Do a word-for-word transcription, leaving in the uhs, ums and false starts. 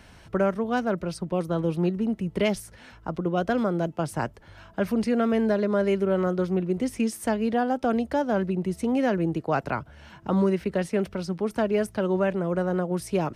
pròrroga del pressupost de dos mil vint-i-tres, aprovat el mandat passat. El funcionament de l'E M D durant el dos mil vint-i-sis seguirà la tònica del vint-i-cinc i del vint-i-quatre, amb modificacions pressupostàries que el govern haurà de negociar